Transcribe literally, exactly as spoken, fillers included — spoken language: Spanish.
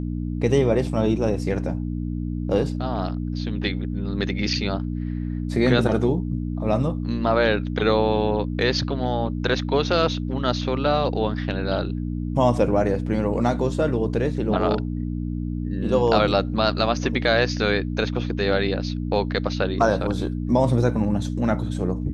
¿Qué te llevarías a una isla desierta? ¿Sabes? Ah, soy mitic- mitiquísima. ¿Si quieres Creo- empezar tú hablando? mm, a ver, pero ¿es como tres cosas, una sola o en general? Vamos a hacer varias. Primero una cosa, luego tres y Bueno, luego. Y mm, a luego. ver, la, ma- la más típica es lo de tres cosas que te llevarías o qué pasaría, Vale, ¿sabes? pues vamos a empezar con una, una cosa solo.